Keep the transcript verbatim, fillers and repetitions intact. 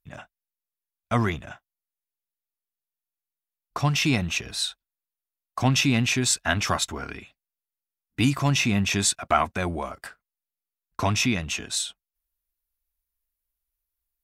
Arena. Conscientious. Conscientious and trustworthy. Be conscientious about their work. Conscientious.